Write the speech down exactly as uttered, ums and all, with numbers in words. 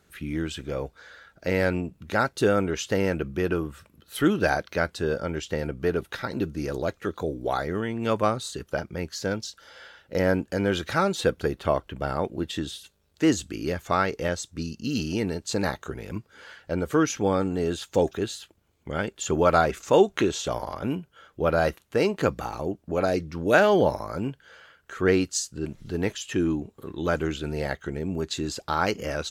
a few years ago, and got to understand a bit of, through that, got to understand a bit of kind of the electrical wiring of us, if that makes sense. And and there's a concept they talked about, which is F I S B E, F I S B E, and it's an acronym. And the first one is focus, right? So what I focus on, what I think about, what I dwell on, creates the, the next two letters in the acronym, which is I S